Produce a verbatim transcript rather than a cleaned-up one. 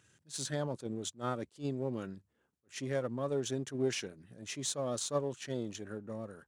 Missus Hamilton was not a keen woman, but she had a mother's intuition, and she saw a subtle change in her daughter.